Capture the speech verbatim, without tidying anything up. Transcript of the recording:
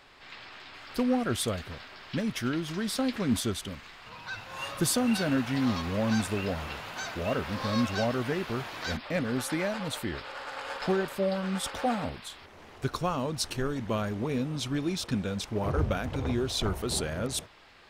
The water cycle, nature's recycling system. The sun's energy warms the water. Water becomes water vapor and enters the atmosphere, where it forms clouds. The clouds, carried by winds, release condensed water back to the Earth's surface as